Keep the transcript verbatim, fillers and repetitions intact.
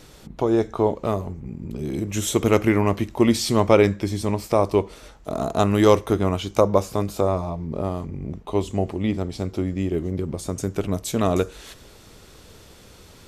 Poi ecco, ah, eh, giusto per aprire una piccolissima parentesi, sono stato a, a New York, che è una città abbastanza ehm, cosmopolita, mi sento di dire, quindi abbastanza internazionale.